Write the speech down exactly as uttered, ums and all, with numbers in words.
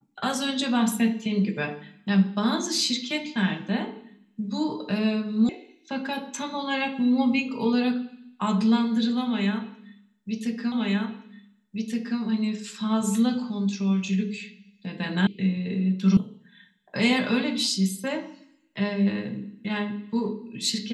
Az önce bahsettiğim gibi, yani bazı şirketlerde bu e, fakat tam olarak mobbing olarak adlandırılamayan bir takım amayan bir takım hani fazla kontrolcülük de denen e, durum. Eğer öyle bir şeyse e, yani bu şirket